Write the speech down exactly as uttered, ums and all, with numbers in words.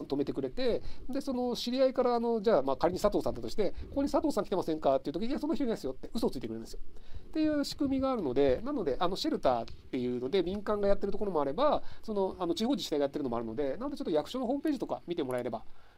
止めてくれて、でその知り合いからあのじゃあまあ仮に佐藤さんだとしてここに佐藤さん来てませんかっていう時にいやそんな人いないですよって嘘をついてくれるんですよっていう仕組みがあるので、なのであのシェルターっていうので民間がやってるところもあればそのあの地方自治体がやってるのもあるので、なのでちょっと役所のホームページとか見てもらえれば